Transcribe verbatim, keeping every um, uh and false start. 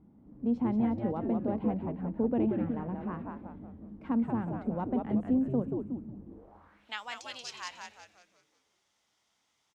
ดิฉันเนี่ยถือว่าเป็นตัวแทนของทางผู้บริหารแล้วล่ะค่ะคำสั่งถือว่าเป็นอันสิ้นสุดณวันที่ดิฉัน